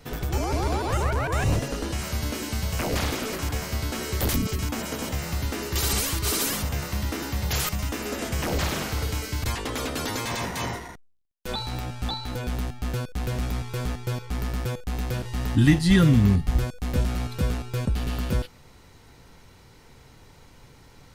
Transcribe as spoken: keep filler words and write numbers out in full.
Legion.